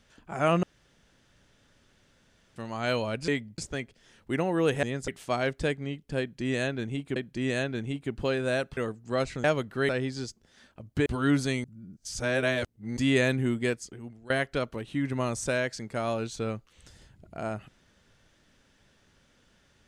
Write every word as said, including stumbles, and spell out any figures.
I don't know. From Iowa, I just think we don't really have the inside five technique type D end, and he could play D end, and he could play that or rush from. Have a great. He's just a big bruising, sad ass D end who gets who racked up a huge amount of sacks in college. So, uh,